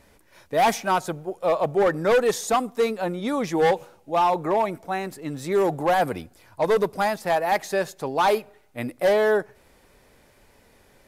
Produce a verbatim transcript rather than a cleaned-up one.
The astronauts ab- uh, aboard noticed something unusual while growing plants in zero gravity. Although the plants had access to light and air,